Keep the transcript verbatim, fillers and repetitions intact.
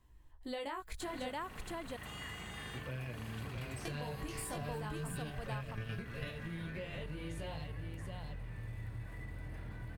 लडाखच्या लडाखच्या ज बौद्धिक संपदा संपदा